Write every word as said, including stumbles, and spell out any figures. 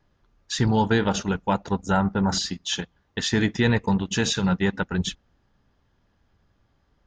Si muoveva sulle quattro zampe massicce e si ritiene conducesse una dieta principalmente